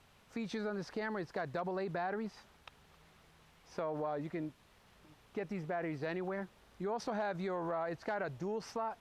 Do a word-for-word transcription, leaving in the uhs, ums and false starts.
features on this camera, it's got double A batteries. So uh, you can get these batteries anywhere. You also have your, uh, it's got a dual slot